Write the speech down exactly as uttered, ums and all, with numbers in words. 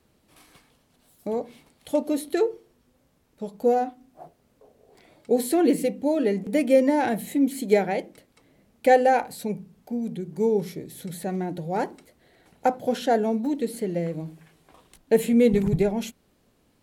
Oh, trop costaud? Pourquoi? Haussant les épaules, elle dégaina un fume-cigarette, cala son coude gauche sous sa main droite, approcha l'embout de ses lèvres. « La fumée ne vous dérange pas ?